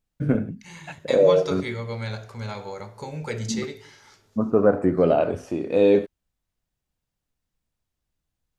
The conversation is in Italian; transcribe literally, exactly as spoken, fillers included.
È molto Eh, figo come, la- come lavoro. Comunque dicevi, molto particolare, sì. E